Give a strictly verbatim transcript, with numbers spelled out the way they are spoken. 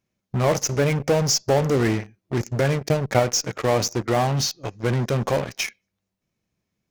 North Bennington's boundary with Bennington cuts across the grounds of Bennington College.